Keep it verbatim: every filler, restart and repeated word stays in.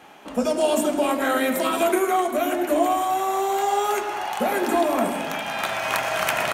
For the Boston Barbarian, Father Nuno Pencourt! Pencourt!